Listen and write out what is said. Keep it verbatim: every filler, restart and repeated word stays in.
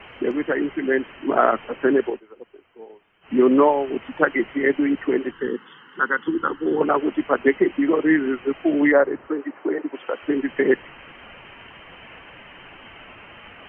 which are implement uh, sustainable development goals. You know, ukuthi target yethu i twenty thirty. Nakathuka kuona ukuthi per decade ilori we are at twenty twenty kusika twenty thirty.